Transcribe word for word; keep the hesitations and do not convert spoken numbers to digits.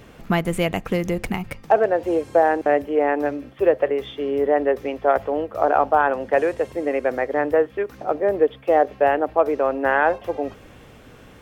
majd az érdeklődőknek. Ebben az évben egy ilyen születelési rendezvényt tartunk a bálunk előtt, ezt minden évben megrendezzük. A Göndöcs kertben, a pavilonnál fogunk